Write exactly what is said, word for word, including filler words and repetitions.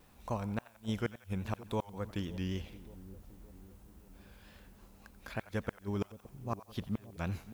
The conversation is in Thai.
ก่อนหน้านี้ก็เห็นทำตัวปกติดีใครจะไปรู้ล่ะว่าคิดแบบนั้น